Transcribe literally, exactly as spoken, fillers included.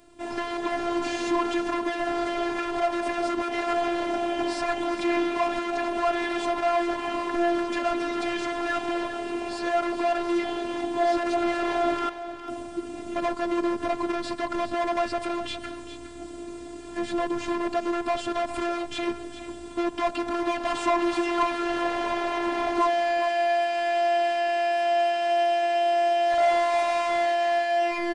Pelo caminho procurando se tocar a bola mais à frente. E o final do jogo tá dando um passo na frente. O toque pro gol da Sozinho. Gol!